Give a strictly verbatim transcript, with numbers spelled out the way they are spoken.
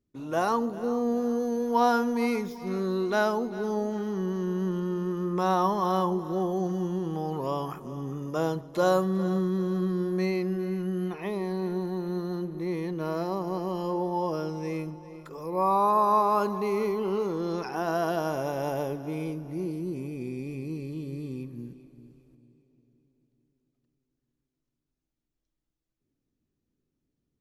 ومثلهم معهم رحمة من عندنا وذكرى للعابدين.